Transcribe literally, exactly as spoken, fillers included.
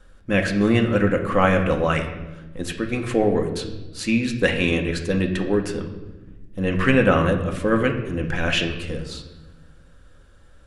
Maximilian uttered a cry of delight, and springing forwards, seized the hand extended towards him, and imprinted on it a fervent and impassioned kiss.